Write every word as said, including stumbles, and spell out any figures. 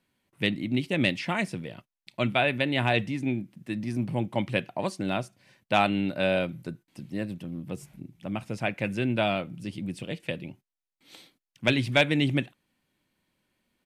wenn eben nicht der Mensch scheiße wäre. Und weil, wenn ihr halt diesen, diesen Punkt komplett außen lasst, dann, äh, ja, was, dann macht das halt keinen Sinn, da sich irgendwie zu rechtfertigen. Weil ich, weil wir nicht mit